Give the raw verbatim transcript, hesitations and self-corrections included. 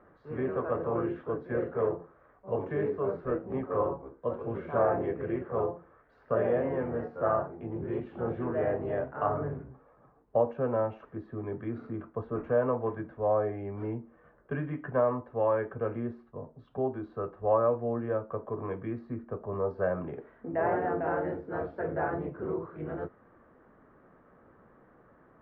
Sviatokatolícku cirkev, občianstvo svetníkov, odpúšťanie gríchov, stajenie mesa in vечно življenje. Amen. Oče naš, ki si v nebesih, posvečeno bodi tvoje ime, pridi k nam tvoje kraljestvo, zgodi se tvoja volja, kakor v nebesih, tako na zemlji. Daj nam danes naš vsakdanji kruh in nas